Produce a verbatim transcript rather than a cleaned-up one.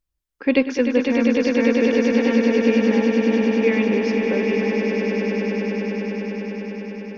Critics of the term describe it as an fear-inducing bogeyman.